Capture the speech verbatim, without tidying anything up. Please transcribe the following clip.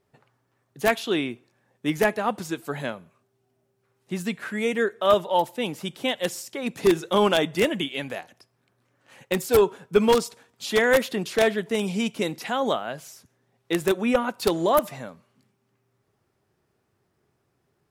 It's actually the exact opposite for him. He's the creator of all things. He can't escape his own identity in that. And so the most cherished and treasured thing he can tell us is that we ought to love him.